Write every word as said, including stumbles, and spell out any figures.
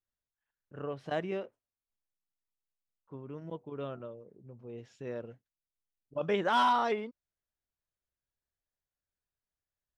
Rosario Kurumo Kurono. No puede ser. One Piece. ¡Ay!